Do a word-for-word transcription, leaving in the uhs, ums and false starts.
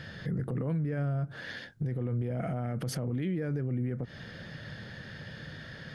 de Colombia, de Colombia a, pasa a Bolivia, de Bolivia pasa